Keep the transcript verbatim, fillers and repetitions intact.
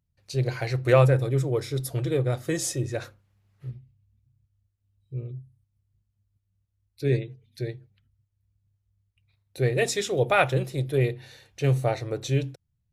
这个还是不要再投。就是我是从这个给他分析一下。嗯嗯，对对对，但其实我爸整体对政府啊什么，其实